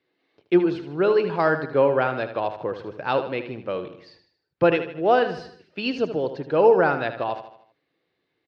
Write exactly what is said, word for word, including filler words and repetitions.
It was really hard to go around that golf course without making bogeys. But it was feasible to go around that golf